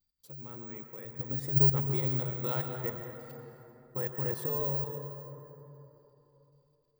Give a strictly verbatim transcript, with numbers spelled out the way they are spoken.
hermano, y pues no me siento tan bien, la verdad, este, pues por eso